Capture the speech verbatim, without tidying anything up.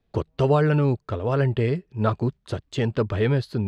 కొత్తవాళ్ళను కలవాలంటే నాకు చచ్చేంత భయమేస్తుంది.